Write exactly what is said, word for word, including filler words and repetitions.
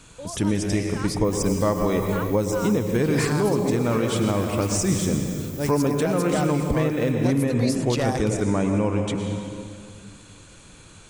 Optimistic because Zimbabwe was in a very slow generational transition from a generation of men and women who fought against the minority